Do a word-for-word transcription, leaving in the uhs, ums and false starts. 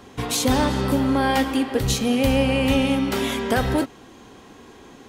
Siya kumati pa chem tapos